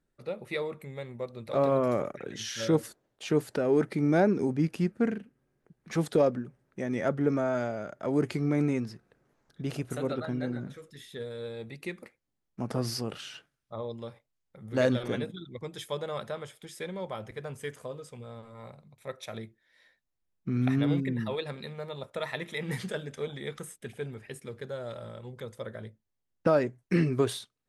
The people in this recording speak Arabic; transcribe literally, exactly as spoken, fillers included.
ده وفي وركينج مان برضه، انت قلت ان انت اه، اتفرجت عليه انت. شفت شفت A Working Man وبي كيبر، شفته قبله يعني قبل ما A Working Man ينزل. بي كيبر تصدق برضو بقى ان انا ما كان. شفتش بي كيبر؟ ما تهزرش. اه والله. لا بجد انت. لما نزل ما كنتش فاضي انا وقتها، ما شفتوش سينما، وبعد كده نسيت خالص وما ما اتفرجتش عليه. فاحنا ممكن مم. نحولها من ان انا اللي اقترح عليك، لان انت اللي تقول لي ايه قصة الفيلم، بحيث لو كده ممكن اتفرج عليه. طيب بص.